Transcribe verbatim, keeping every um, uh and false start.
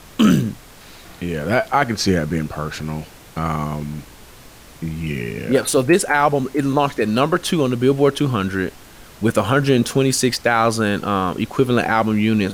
Yeah, that I can see that being personal. Um, yeah. Yeah. So this album, it launched at number two on the Billboard two hundred with one hundred twenty-six thousand um, equivalent album units